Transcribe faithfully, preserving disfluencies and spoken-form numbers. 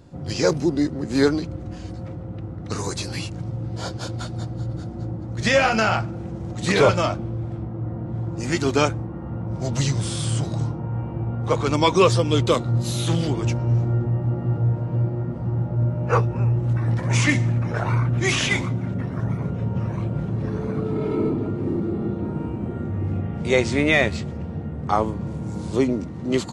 Я буду ему верной Родиной. Где она? Где Кто? она? Не видел, да? Убью, суку. Как она могла со мной так, сволочь? Ищи! Ищи! Я извиняюсь, а вы не в